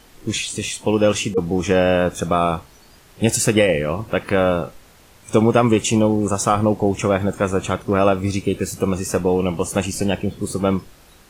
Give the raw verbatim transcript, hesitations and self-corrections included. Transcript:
už jsi spolu delší dobu, že třeba něco se děje, jo, tak k tomu tam většinou zasáhnou koučové hnedka z začátku, hele, vyříkejte si to mezi sebou, nebo snaží se nějakým způsobem